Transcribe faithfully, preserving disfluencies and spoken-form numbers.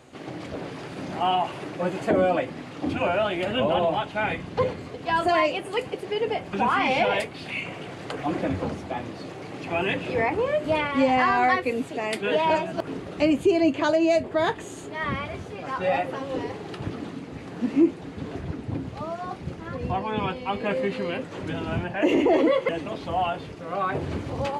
Oh, was it too early? Too early, it hasn't oh. done much, hey? Yeah, I was so, like, it's like, it's a bit a bit quiet. I'm going to call Spanish. Spanish? You reckon? Yeah. Yeah, um, I reckon Spanish. Yeah. Any see any colour yet, Brooks? No, I just see it up yeah. there somewhere. oh, I'm going to Uncle Fisherman. Yeah, it's not size. It's alright. Oh.